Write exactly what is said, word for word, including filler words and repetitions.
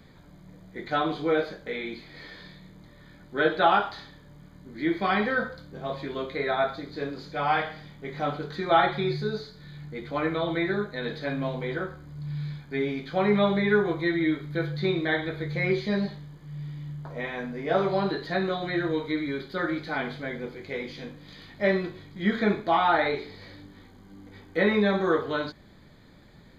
It comes with a red dot viewfinder that helps you locate objects in the sky. It comes with two eyepieces, a twenty millimeter and a ten millimeter. The twenty millimeter will give you fifteen magnification, and the other one, the ten millimeter, will give you thirty times magnification. And you can buy any number of lenses.